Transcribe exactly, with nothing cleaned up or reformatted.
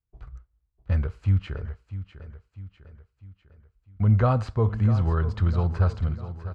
and a future. And a future. And a future. And a future. And a future. When God spoke these words to his Old Testament